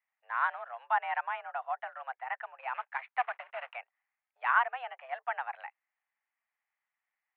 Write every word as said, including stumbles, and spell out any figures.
நானும் ரொம்ப நேரமா என்னோட ஹோட்டல் ரூமை திறக்க முடியாம கஷ்டப்பட்டுக்கிட்டு இருக்கேன். யாருமே எனக்கு ஹெல்ப் பண்ண வரல.